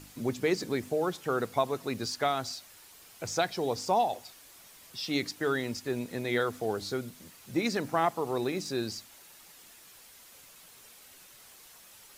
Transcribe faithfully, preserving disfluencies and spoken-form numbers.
which basically forced her to publicly discuss a sexual assault she experienced in, in the Air Force. So these improper releases